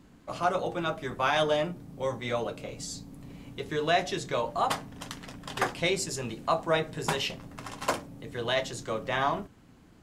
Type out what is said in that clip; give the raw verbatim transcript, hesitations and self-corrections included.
How to open up your violin or viola case. If your latches go up, your case is in the upright position. If your latches go down,